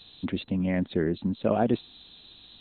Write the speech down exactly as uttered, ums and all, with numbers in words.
interesting answers. And so I just